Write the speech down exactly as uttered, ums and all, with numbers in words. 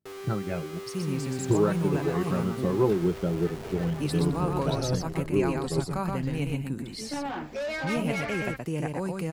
Oh yeah, directly away from it, so I really wish I would have joined. Istun valkoisessa pakettiautossa kahden miehen kyydissä. Miehet eivät tiedä oikeaa